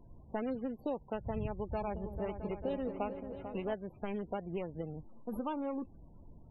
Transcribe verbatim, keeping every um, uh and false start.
Самих жильцов, как они облагораживают свою территорию, как следят за своими подъездами. Название